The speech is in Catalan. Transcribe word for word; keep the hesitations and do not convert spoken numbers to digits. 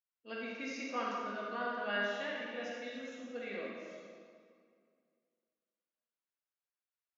L'edifici consta de planta baixa i tres pisos superiors.